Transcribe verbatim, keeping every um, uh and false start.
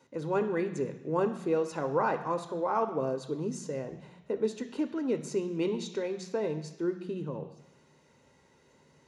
As one reads it, one feels how right Oscar Wilde was when he said that Mister Kipling had seen many strange things through keyholes.